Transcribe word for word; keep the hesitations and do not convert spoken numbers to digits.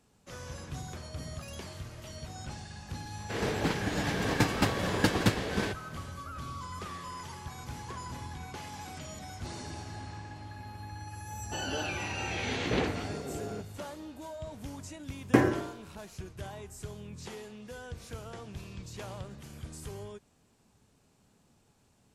从前的城墙。